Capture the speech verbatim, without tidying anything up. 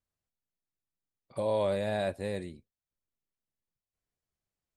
اه يا اتاري.